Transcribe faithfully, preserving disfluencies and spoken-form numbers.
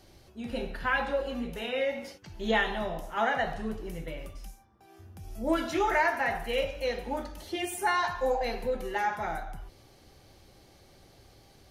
You can cardio in the bed. Yeah, no, I'd rather do it in the bed. Would you rather date a good kisser or a good lover?